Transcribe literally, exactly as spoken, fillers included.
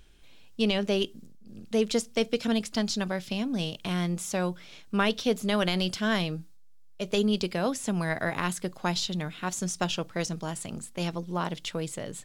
you know, they, they've just, they've become an extension of our family. And so my kids know at any time, if they need to go somewhere or ask a question or have some special prayers and blessings, they have a lot of choices.